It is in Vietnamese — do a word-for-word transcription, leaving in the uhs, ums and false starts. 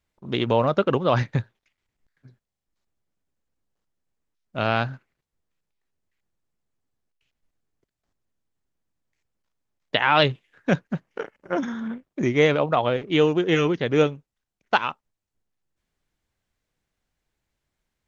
bị bồ nó tức là đúng rồi. Ờ, trời ơi. Cái gì ghê vậy ông đọc rồi, yêu với yêu với trả đương. Tạo.